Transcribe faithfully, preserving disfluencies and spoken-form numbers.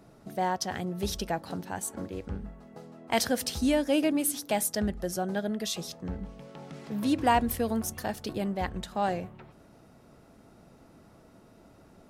Werte ein wichtiger Kompass im Leben. Er trifft hier regelmäßig Gäste mit besonderen Geschichten. Wie bleiben Führungskräfte ihren Werten treu?